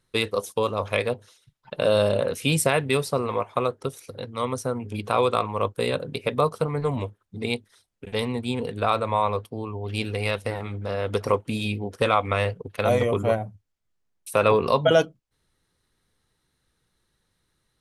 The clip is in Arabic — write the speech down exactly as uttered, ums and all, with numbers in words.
بيت أطفال أو حاجة. آه في ساعات بيوصل لمرحلة الطفل إن هو مثلا بيتعود على المربية، بيحبها أكتر من أمه. ليه؟ لأن دي اللي قاعدة معاه على طول، ودي اللي هي فاهم آه، بتربيه وبتلعب معاه والكلام ده ايوه كله. فاهم. فلو خد الأب بالك.